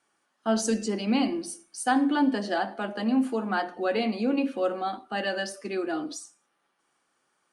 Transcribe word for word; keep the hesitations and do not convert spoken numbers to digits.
Els suggeriments s'han plantejat per tenir un format coherent i uniforme per a descriure'ls.